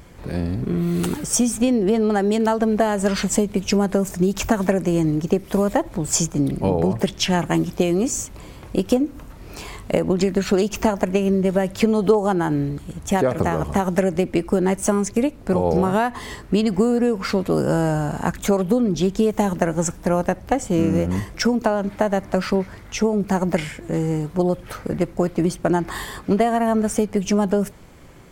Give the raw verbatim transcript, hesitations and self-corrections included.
Сизден мен мына мен алдымда азыр ошо Саитбек Жумадыловдун эки тагдыры деген китеп туруп атат. Бул сиздин былтыр чыгарган китебиңиз экен. Бул жерде ушул эки тагдыр дегенде баягы кинодо анан театрдагы тагдыры деп экөөнү айтсаңыз керек. Бирок мага мени көбүрөөк ушул актердун жеке тагдыры кызыктырып атат да. Себеби чоң талантта да ушул чоң тагдыр болот деп койт эмеспи. Анан мындай караганда Саитбек Жумадылов